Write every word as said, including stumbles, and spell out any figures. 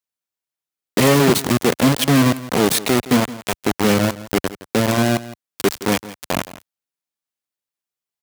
Air was either entering or escaping at the rim with a bad displacement time.